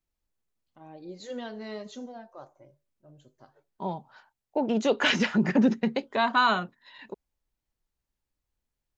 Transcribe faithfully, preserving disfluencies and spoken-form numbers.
아, 이 주면은 충분할 것 같아. 너무 좋다. 어, 꼭 이 주까지 안 가도 되니까